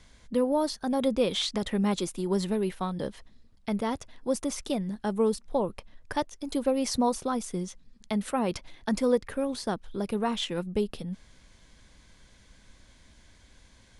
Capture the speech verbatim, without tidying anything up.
There was another dish that Her Majesty was very fond of, and that was the skin of roast pork cut into very small slices and fried until it curls up like a rasher of bacon.